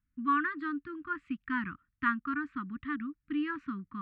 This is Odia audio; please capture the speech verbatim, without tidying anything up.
ବଣଜନ୍ତୁଙ୍କ ଶିକାର ତାଙ୍କର ସବୁଠାରୁ ପ୍ରିୟ ସଉକ।